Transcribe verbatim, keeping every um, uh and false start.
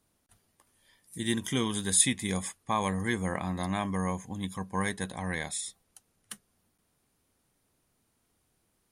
It includes the city of Powell River and a number of unincorporated areas.